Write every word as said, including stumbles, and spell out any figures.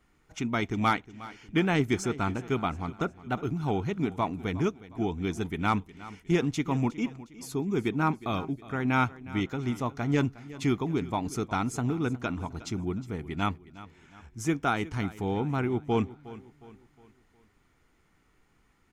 chuyến bay thương mại. Đến nay, việc sơ tán đã cơ bản hoàn tất, đáp ứng hầu hết nguyện vọng về nước của người dân Việt Nam. Hiện chỉ còn một ít số người Việt Nam ở Ukraine vì các lý do cá nhân chưa có nguyện vọng sơ tán sang nước lân cận hoặc là chưa muốn về Việt Nam. Riêng tại thành phố Mariupol,